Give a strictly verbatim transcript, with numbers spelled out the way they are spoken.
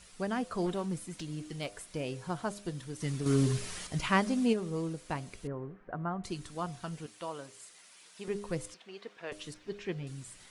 When I called on Missus Lee the next day, her husband was in the room, and handing me a roll of bank bills amounting to one hundred dollars, he requested me to purchase the trimmings